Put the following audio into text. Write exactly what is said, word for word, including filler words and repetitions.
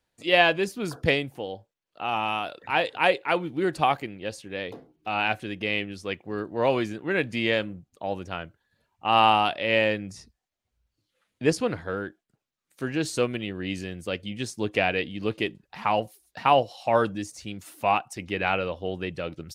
Yeah, this was painful. Uh, I, I, I, we were talking yesterday uh, after the game, just like we're, we're always, we're in a D M all the time. Uh, and this one hurt for just so many reasons. Like you just look at it, you look at how, how hard this team fought to get out of the hole they dug themselves.